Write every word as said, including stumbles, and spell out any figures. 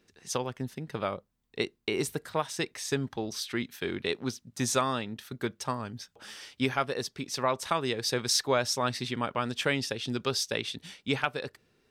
It's all I can think about. It, it is the classic simple street food. It was designed for good times. You have it as pizza al taglio, so the square slices you might buy in the train station, the bus station. You have it